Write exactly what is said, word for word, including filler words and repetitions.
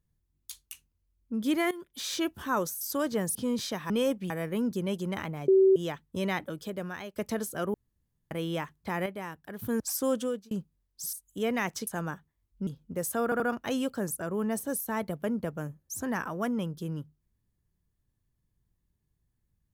Gidan Ship House, sojan cikin shahararrun gine-gine a Najeriya, yana ɗauke da ma'aikatar tsaro ta tarayya, tare da ƙarfin sojoji, yana cikin sama ne da sauran ayyukan tsaro na sassa daban-daban suna a wannan gini.